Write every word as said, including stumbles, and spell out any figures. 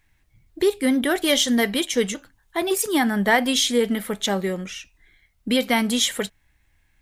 Bir gün dört yaşında bir çocuk annesinin yanında dişlerini fırçalıyormuş. Birden diş fırçalıyormuş.